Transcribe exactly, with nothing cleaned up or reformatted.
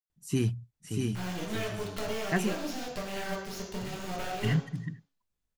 Sí, sí, sí, sí, sí. Casi.